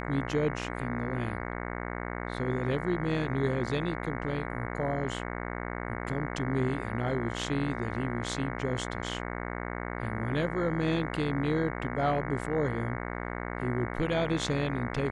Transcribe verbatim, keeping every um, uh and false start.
we judge in the land, so that every man who has any complaint or cause would come to me, and I would see that he received justice. And whenever a man came near to bow before him, he would put out his hand and take